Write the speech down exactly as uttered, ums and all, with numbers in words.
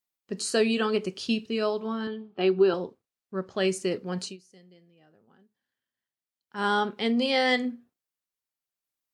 But so you don't get to keep the old one, they will replace it once you send in the other one. Um, and then